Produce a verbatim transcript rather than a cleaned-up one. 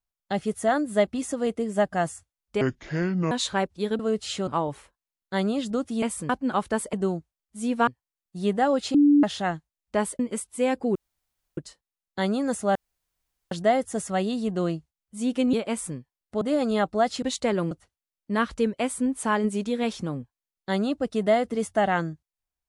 Официант записывает их заказ. Der Kellner schreibt ihre Brötchen auf. Они ждут еssen. Warten auf das Essen. Sie warten. Еда очень хороша. Das Essen ist sehr gut. Они наслаждаются своей едой. Sie genießen ihr Essen. Плоды они оплачивают Bestellung. Nach dem Essen zahlen sie die Rechnung. Они покидают ресторан.